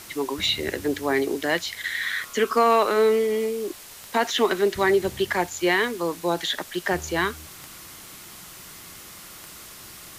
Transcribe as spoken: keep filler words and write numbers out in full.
mogą się ewentualnie udać. Tylko um, patrzą ewentualnie w aplikację, bo była też aplikacja.